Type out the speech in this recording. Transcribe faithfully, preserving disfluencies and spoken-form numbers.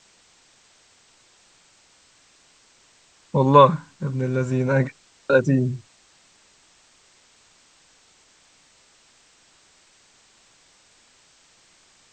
والله يا ابن الذين أجل ثلاثين.